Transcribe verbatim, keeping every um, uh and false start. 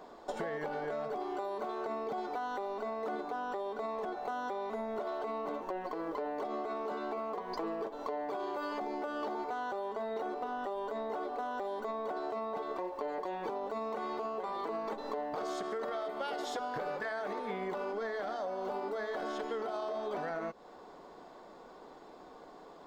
Australia. I shook her up, I shook her down, heave away, haul away, I shook her all around.